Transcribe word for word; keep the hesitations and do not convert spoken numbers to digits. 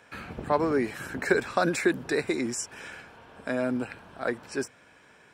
probably a good hundred days, and I just